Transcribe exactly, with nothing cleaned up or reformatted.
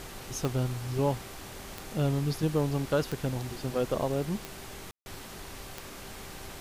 besser werden. So. Äh, wir müssen hier bei unserem Kreisverkehr noch ein bisschen weiterarbeiten.